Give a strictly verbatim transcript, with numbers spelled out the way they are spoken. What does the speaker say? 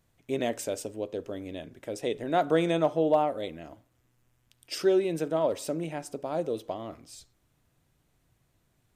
in excess of what they're bringing in. Because, hey, they're not bringing in a whole lot right now. Trillions of dollars. Somebody has to buy those bonds.